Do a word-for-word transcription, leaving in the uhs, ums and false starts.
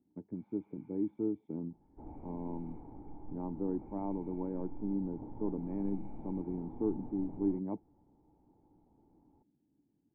a consistent basis. And um, you know, I'm very proud of the way our team has sort of managed some of the uncertainties leading up